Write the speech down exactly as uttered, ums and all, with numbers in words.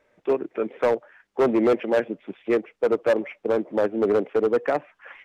Portanto, são condimentos mais do que suficientes para estarmos perante mais uma grande feira da caça